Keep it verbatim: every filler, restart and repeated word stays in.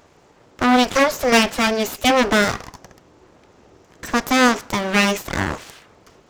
But when it comes to nighttime, you're still about quarter of the race off.